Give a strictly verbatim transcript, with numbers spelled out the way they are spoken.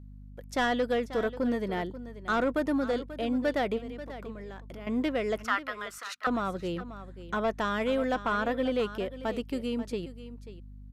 ചാലുകൾ തുറക്കുന്നതിനാൽ അറുപത് മുതൽ എൺപത് അടി പൊക്കമുള്ള രണ്ട് വെള്ളച്ചാട്ടങ്ങൾ സൃഷ്ടമാവുകയും അവ താഴെയുള്ള പാറകളിലേക്ക് പതിക്കുകയും ചെയ്യും.